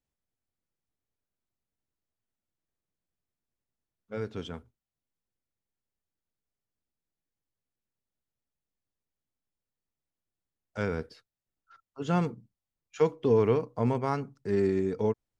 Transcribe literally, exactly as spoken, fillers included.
Evet hocam. Evet. Hocam çok doğru ama ben e,